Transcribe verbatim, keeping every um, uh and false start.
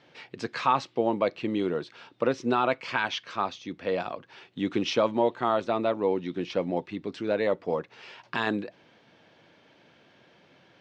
It's a cost borne by commuters, but it's not a cash cost you pay out. You can shove more cars down that road, you can shove more people through that airport, and